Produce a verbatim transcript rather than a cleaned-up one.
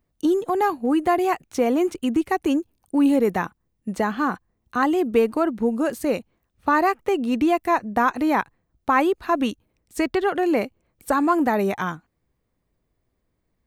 ᱤᱧ ᱚᱱᱟ ᱦᱩᱭ ᱫᱟᱲᱮᱭᱟᱜ ᱪᱮᱞᱮᱧᱡᱽ ᱤᱫᱤ ᱠᱟᱛᱮᱧ ᱩᱭᱦᱟᱹᱨ ᱮᱫᱟ ᱡᱟᱦᱟᱸ ᱟᱞᱮ ᱵᱮᱜᱚᱨ ᱵᱷᱩᱜᱟᱹᱜ ᱥᱮ ᱯᱷᱟᱨᱟᱠ ᱛᱮ ᱜᱤᱰᱤ ᱟᱠᱟᱫ ᱫᱟᱜ ᱨᱮᱭᱟᱜ ᱯᱟᱭᱤᱯ ᱦᱟᱹᱵᱤᱡ ᱥᱮᱴᱮᱨᱚᱜ ᱨᱮᱞᱮ ᱥᱟᱢᱟᱝ ᱫᱟᱲᱮᱭᱟᱜᱼᱟ ᱾